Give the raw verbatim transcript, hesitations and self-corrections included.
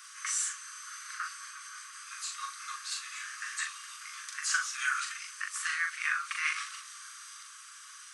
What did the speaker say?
That's not enough to see you. It's therapy, okay?